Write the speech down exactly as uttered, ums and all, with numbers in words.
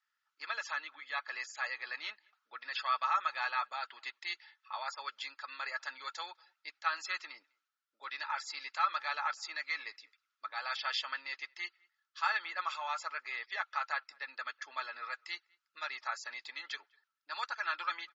imala isaanii guyyaa kaleessaa eegalaniin godina Shawaa Bahaa magaalaa Baatuutitti hawaasa wajjin kan mari'atan yoo ta'u ittaanseetiniin godina Arsii Lixaa magaalaa Arsii Nageelleetiif magaalaa Shaashamanneetitti haala miidhama hawaasarra ga'ee fi akkaataa itti dandamachuu malan irratti marii taasisaniitiin jiru. Namoota kanaan dura